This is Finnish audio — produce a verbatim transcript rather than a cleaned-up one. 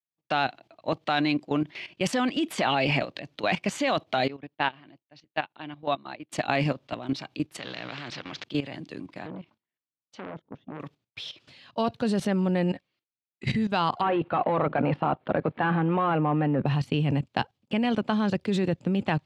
ottaa, ottaa niin kuin, ja se on itse aiheutettu. Ehkä se ottaa juuri päähän, että sitä aina huomaa itse aiheuttavansa itselleen vähän semmoista kiireen tynkää. Niin se joskus jurppii. Ootko se semmoinen hyvä aikaorganisaattori, kun tämähän maailma on mennyt vähän siihen, että keneltä tahansa kysyt, että mitä